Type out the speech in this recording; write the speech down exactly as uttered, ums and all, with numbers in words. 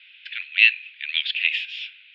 It's gonna win in most cases.